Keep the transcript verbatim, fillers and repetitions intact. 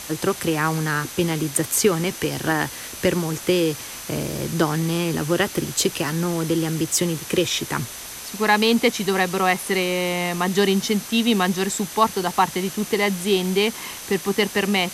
Altro crea una penalizzazione per, per molte eh, donne lavoratrici che hanno delle ambizioni di crescita. Sicuramente ci dovrebbero essere maggiori incentivi, maggiore supporto da parte di tutte le aziende per poter permettere